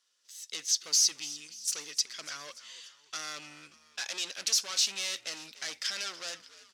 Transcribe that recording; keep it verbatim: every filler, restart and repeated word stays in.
it's supposed to be slated to come out. Um, I I mean, I'm just watching it, and I kind of read.